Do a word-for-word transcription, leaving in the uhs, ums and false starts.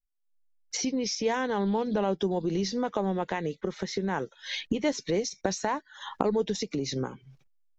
S'inicià en el món de l'automobilisme com a mecànic professional i després passà al motociclisme.